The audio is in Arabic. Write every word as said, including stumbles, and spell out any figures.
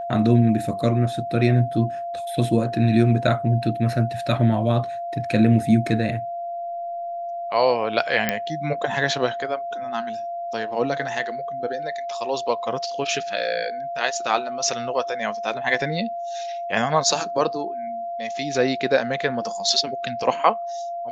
عندهم بيفكروا بنفس الطريقة، ان انتوا تخصصوا وقت من اليوم بتاعكم انتوا مثلا تفتحوا مع بعض تتكلموا فيه وكده يعني. اه لا يعني اكيد ممكن حاجه شبه كده ممكن انا اعملها. طيب هقول لك انا حاجه، ممكن بما انك انت خلاص بقى قررت تخش في ان انت عايز تتعلم مثلا لغه تانية او تتعلم حاجه تانية، يعني انا انصحك برضو ان في زي كده اماكن متخصصه ممكن تروحها.